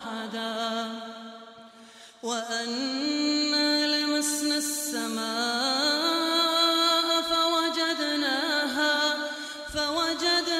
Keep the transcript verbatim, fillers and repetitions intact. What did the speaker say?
وأنا لمسنا السماء